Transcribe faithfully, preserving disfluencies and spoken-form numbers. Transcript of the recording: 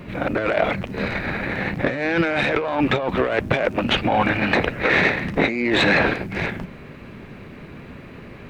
Found that out. And I had a long talk with Wright Patman this morning, and he's uh,